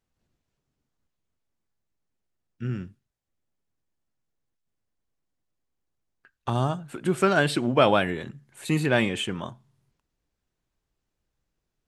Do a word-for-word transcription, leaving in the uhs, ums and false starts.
嗯啊，就芬兰是五百万人，新西兰也是吗？